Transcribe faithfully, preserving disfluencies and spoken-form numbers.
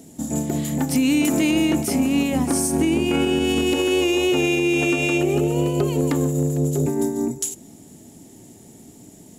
τι τι τι αστεί.